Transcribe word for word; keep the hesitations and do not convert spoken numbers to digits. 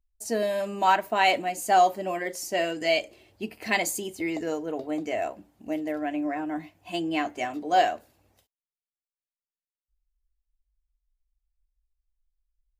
to modify it myself in order so that you can kind of see through the little window when they're running around or hanging out down below.